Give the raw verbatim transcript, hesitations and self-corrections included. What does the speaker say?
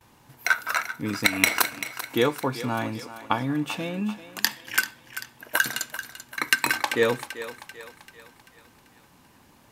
using Gale Force nine's Iron Chain, Gale,